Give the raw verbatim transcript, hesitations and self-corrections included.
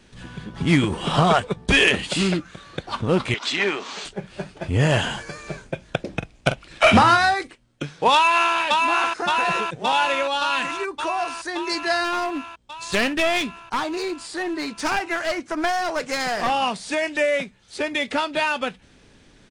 You hot bitch. Look at you. Yeah. Mike! What? Mike! What do you want? Can you call Cindy down? Cindy? I need Cindy. Tiger ate the mail again. Oh, Cindy. Cindy, come down, but...